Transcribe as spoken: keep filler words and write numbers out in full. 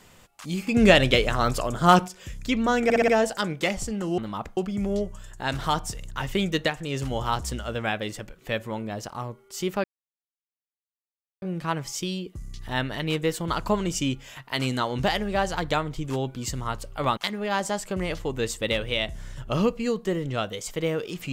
you can kind of get your hands on hats. Keep in mind, guys, I'm guessing the on the map will be more um hats. I think there definitely is more hats than other areas further on, guys. I'll see if I can kind of see um any of this one. I can't really see any in that one, but anyway, guys, I guarantee there will be some hats around. Anyway, guys, that's coming here for this video here. I hope you all did enjoy this video. If you